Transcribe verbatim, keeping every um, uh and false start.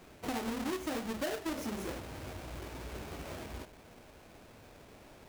Follow the surgical procedure.